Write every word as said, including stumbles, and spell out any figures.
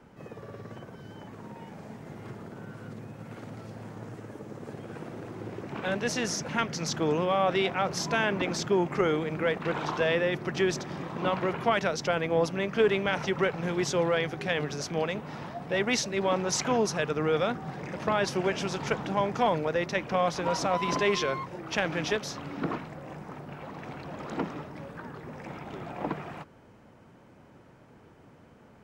And this is Hampton School, who are the outstanding school crew in Great Britain today. They've produced a number of quite outstanding oarsmen, including Matthew Britton, who we saw rowing for Cambridge this morning. They recently won the School's Head of the River, the prize for which was a trip to Hong Kong, where they take part in the Southeast Asia Championships.